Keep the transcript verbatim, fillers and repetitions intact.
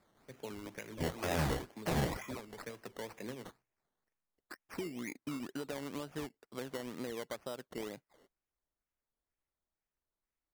con literalmente como si los deseos que todos tenemos. Sí, y yo tengo, no sé, me va a pasar que